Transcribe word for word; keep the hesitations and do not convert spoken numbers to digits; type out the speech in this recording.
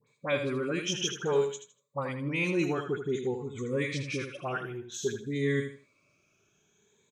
As a relationship coach, I mainly work with people whose relationships are in severe